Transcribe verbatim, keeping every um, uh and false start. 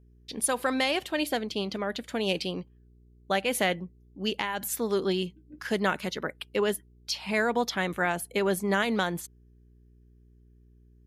So from May of twenty seventeen to March of twenty eighteen, like I said, we absolutely could not catch a break. It was a terrible time for us. It was nine months.